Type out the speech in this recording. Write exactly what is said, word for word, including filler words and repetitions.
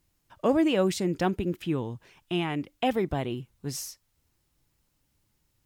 over the ocean dumping fuel, and everybody was